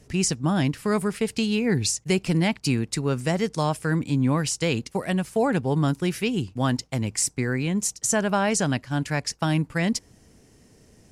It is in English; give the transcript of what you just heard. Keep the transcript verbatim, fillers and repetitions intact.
Peace of mind for over fifty years. They connect you to a vetted law firm in your state for an affordable monthly fee. Want an experienced set of eyes on a contract's fine print?